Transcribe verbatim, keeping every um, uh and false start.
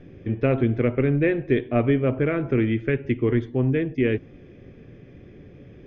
diventato intraprendente, aveva peraltro i difetti corrispondenti ai